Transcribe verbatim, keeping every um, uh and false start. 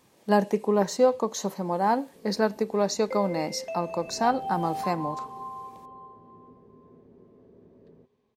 L'articulació coxofemoral és l'articulació que uneix el coxal amb el fèmur.